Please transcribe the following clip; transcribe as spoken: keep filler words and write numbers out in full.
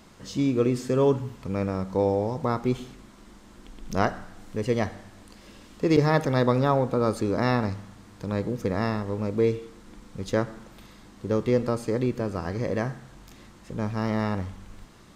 triglycerol, thằng này là có ba pi. Đấy, được chưa nhỉ? Thế thì hai thằng này bằng nhau, ta giả sử A này, thằng này cũng phải là A và ông này B, được chưa? Thì đầu tiên ta sẽ đi ta giải cái hệ đã, sẽ là hai A này